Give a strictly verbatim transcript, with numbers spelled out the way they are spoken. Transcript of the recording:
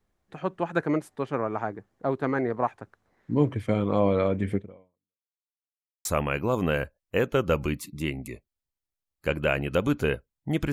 تحط واحده كمان ستاشر ولا حاجه، او تمانية براحتك. ممكن فعلا، اه دي فكرة. Самое главное – это добыть деньги. Когда они добыты, не